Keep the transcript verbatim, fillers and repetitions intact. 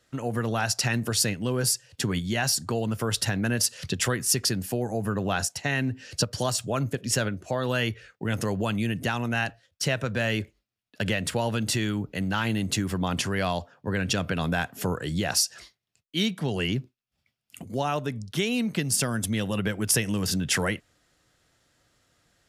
over to last ten for Saint Louis to a yes goal in the first ten minutes. Detroit six and four over to last ten. It's a plus one fifty-seven parlay. We're going to throw one unit down on that. Tampa Bay, again, twelve and two and nine and two for Montreal. We're going to jump in on that for a yes. Equally, while the game concerns me a little bit with Saint Louis and Detroit,